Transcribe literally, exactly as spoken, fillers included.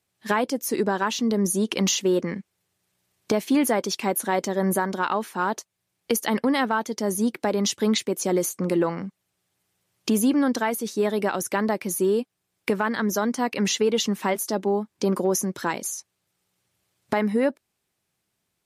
reitet zu überraschendem Sieg in Schweden. Der Vielseitigkeitsreiterin Sandra Auffahrt ist ein unerwarteter Sieg bei den Springspezialisten gelungen. Die siebenunddreißigjährige aus Ganderkesee gewann am Sonntag im schwedischen Falsterbo den großen Preis. Beim Höhepunkt